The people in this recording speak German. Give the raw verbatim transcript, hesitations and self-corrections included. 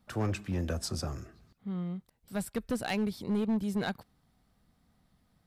Faktoren spielen da zusammen. Hm. Was gibt es eigentlich neben diesen